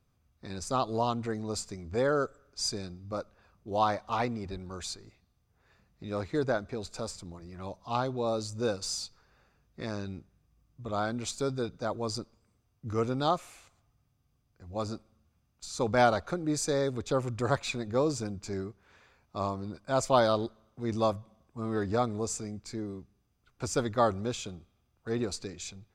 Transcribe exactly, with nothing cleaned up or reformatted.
And it's not laundering listing their sin, but why I needed mercy. And you'll hear that in people's testimony. You know, I was this, and but I understood that that wasn't good enough. It wasn't so bad I couldn't be saved, whichever direction it goes into. Um, and that's why I, we loved, when we were young, listening to Pacific Garden Mission radio station.